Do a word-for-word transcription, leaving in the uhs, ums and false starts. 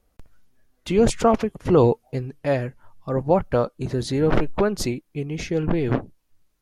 Geostrophic flow in air or water is a zero-frequency inertial wave.